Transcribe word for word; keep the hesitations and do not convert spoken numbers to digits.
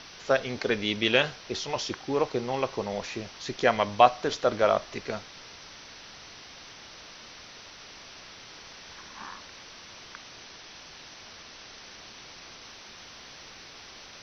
incredibile e sono sicuro che non la conosci. Si chiama Battlestar Galactica.